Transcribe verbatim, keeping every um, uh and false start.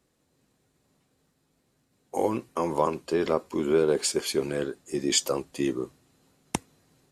On inventait la pudeur exceptionnelle et distinctive.